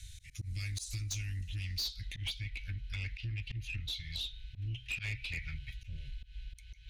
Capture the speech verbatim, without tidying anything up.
It combines Tangerine Dream's acoustic and electronic influences more tightly than before.